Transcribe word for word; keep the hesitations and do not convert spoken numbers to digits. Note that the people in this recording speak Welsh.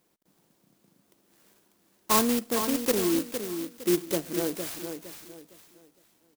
Oni dod i gryf bydd dyfrwy.